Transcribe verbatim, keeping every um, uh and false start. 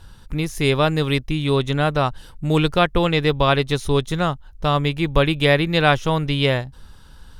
अपनी सेवानिवृत्ति योजना दा मुल्ल घट्ट होने दे बारे च सोचना तां मिगी बड़ी गैहरी निराशा होंदी ऐ।